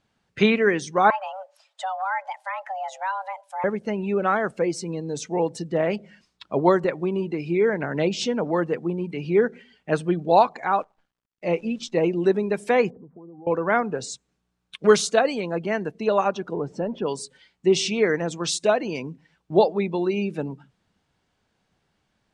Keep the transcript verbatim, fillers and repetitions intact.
Peter is writing to a word that frankly is relevant for everything you and I are facing in this world today. A word that we need to hear in our nation, a word that we need to hear as we walk out each day living the faith before the world around us. We're studying, again, the theological essentials this year. And as we're studying what we believe and